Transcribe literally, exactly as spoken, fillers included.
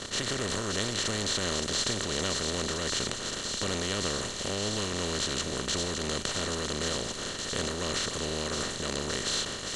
She could have heard any train sound distinctly enough in one direction, but in the other, all low noises were absorbed in the patter of the mill and the rush of the water down the race.